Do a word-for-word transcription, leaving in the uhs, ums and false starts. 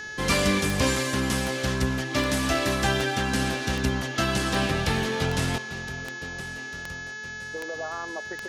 dowlad ahaan